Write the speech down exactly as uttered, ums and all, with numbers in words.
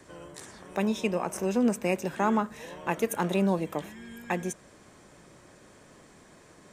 Панихиду отслужил настоятель храма отец Андрей Новиков.